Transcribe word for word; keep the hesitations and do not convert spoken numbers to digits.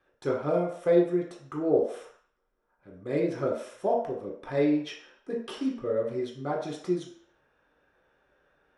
to her favourite dwarf, and made her fop of a page the keeper of his Majesty's